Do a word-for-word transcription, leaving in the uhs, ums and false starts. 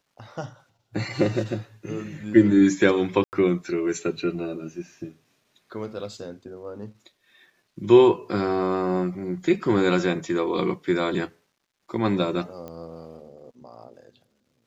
Oddio. Quindi stiamo un po' contro questa giornata, sì, sì. Come te la senti domani? Boh, eh, te come te la senti dopo la Coppa Italia? Com'è andata? Ah, male, cioè.